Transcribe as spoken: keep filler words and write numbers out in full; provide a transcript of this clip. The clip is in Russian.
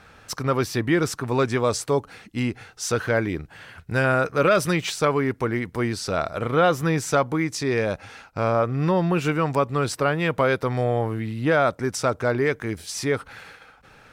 Новосибирск, Владивосток и Сахалин. Разные часовые пояса, разные события, но мы живем в одной стране, поэтому я от лица коллег и всех